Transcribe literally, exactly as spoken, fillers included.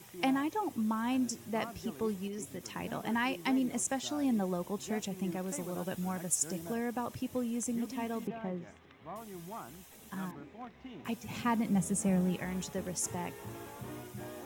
And I don't mind that people use the title. And I, I mean, especially in the local church, I think I was a little bit more of a stickler about people using the title because uh, I hadn't necessarily earned the respect